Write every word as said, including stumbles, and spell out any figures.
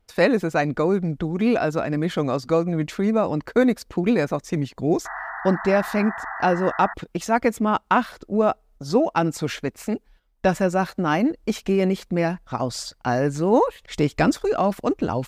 Fell. Es ist ein Golden Doodle, also eine Mischung aus Golden Retriever und Königspudel. Der ist auch ziemlich groß. Und der fängt also ab, ich sage jetzt mal, acht Uhr so an zu schwitzen, dass er sagt, nein, ich gehe nicht mehr raus. Also stehe ich ganz früh auf und laufe.